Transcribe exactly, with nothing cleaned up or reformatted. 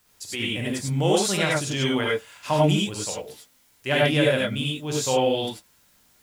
speed, and it mostly has to do with how meat was sold. The idea that meat was sold